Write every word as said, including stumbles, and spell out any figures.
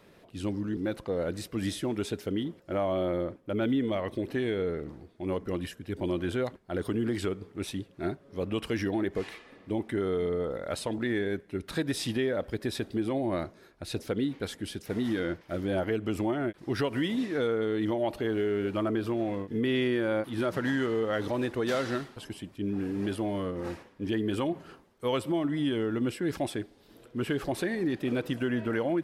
qu'ils ont voulu mettre à disposition de cette famille. Alors, euh, la mamie m'a raconté, euh, on aurait pu en discuter pendant des heures, elle a connu l'exode aussi, hein, vers d'autres régions à l'époque. Donc, euh, a semblé être très décidée à prêter cette maison à, à cette famille parce que cette famille euh, avait un réel besoin. Aujourd'hui, euh, ils vont rentrer euh, dans la maison, euh, mais euh, il a fallu euh, un grand nettoyage hein, parce que c'est une, une maison, euh, une vieille maison. Heureusement, lui, euh, le monsieur est français. Monsieur est français, il était natif de l'île d'Oléron,